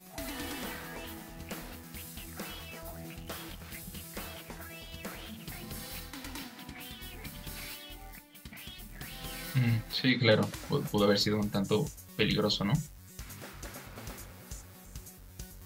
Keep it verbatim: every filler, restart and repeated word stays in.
Mm, sí, claro, pu- pudo haber sido un tanto peligroso, ¿no?